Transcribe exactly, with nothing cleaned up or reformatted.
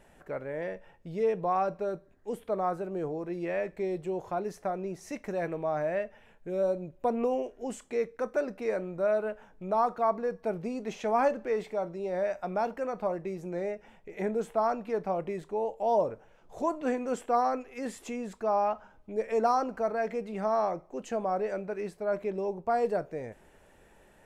कर रहे हैं। ये बात उस तनाज़ुर में हो रही है कि जो खालिस्तानी सिख रहनुमा है पन्नू, उसके कत्ल के अंदर नाकाबिल तरदीद शवाहिद पेश कर दिए हैं अमेरिकन अथॉरिटीज़ ने हिंदुस्तान की अथॉरिटीज़ को, और ख़ुद हिंदुस्तान इस चीज़ का ऐलान कर रहा है कि जी हाँ कुछ हमारे अंदर इस तरह के लोग पाए जाते हैं।